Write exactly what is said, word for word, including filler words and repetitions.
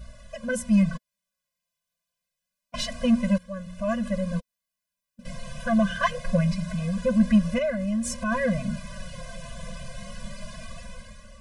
It must be a I should think that if one thought of it in the from a high point of view, it would be very inspiring.